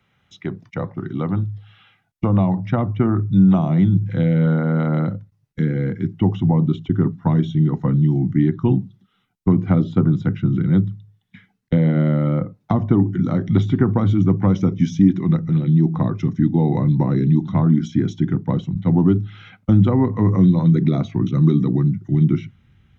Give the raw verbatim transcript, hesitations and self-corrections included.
skip chapter eleven. So now chapter nine, uh, uh, it talks about the sticker pricing of a new vehicle. So it has seven sections in it. Uh, after like the sticker price is the price that you see it on a, on a new car. So if you go and buy a new car, you see a sticker price on top of it, and on, on the glass, for example, the wind, window